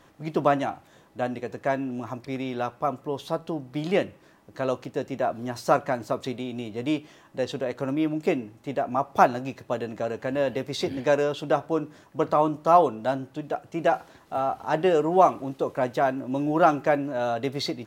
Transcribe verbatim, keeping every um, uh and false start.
begitu banyak dan dikatakan menghampiri lapan puluh satu bilion kalau kita tidak menyasarkan subsidi ini. Jadi dari sudut ekonomi mungkin tidak mapan lagi kepada negara kerana defisit negara sudah pun bertahun-tahun dan tidak tidak uh, ada ruang untuk kerajaan mengurangkan uh, defisit